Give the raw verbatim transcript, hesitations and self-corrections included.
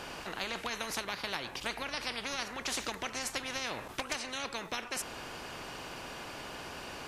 Ahí le puedes dar un salvaje like. Recuerda que me ayudas mucho si compartes este video, porque si no lo compartes